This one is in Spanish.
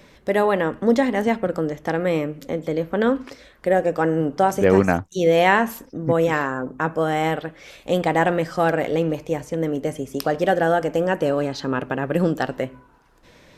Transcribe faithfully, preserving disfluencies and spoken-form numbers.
Pero bueno, muchas gracias por contestarme el teléfono. Creo que con todas De estas una. ideas voy a, a poder encarar mejor la investigación de mi tesis. Y cualquier otra duda que tenga te voy a llamar para preguntarte.